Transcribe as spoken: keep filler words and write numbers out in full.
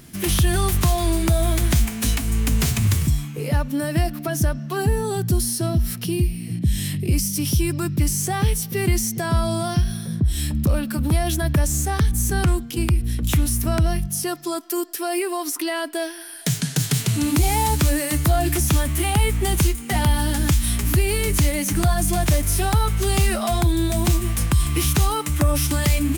спешил в полночь. Я б навек позабыла тусовки и стихи бы писать перестала, только б нежно касаться руки, чувствовать теплоту твоего взгляда. Мне бы только смотреть на тебя, видеть глаз злато-теплый омут, и чтоб прошлое